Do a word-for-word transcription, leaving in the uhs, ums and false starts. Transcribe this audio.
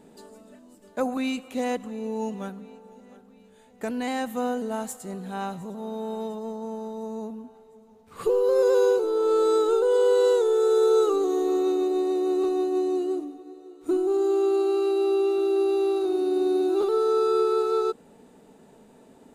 A wicked woman can never last in her home.